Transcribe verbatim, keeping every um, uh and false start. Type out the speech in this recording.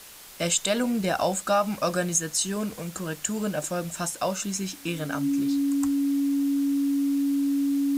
Erstellung der Aufgaben, Organisation und Korrekturen erfolgen fast ausschließlich ehrenamtlich.